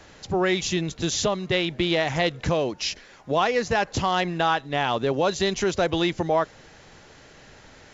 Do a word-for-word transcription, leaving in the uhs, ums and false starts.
aspirations to someday be a head coach. Why is that time not now? There was interest, I believe, from Mark